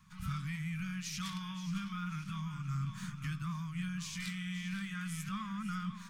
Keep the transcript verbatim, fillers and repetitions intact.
فقیر شاه مردانم، گدای شیر یزدانم.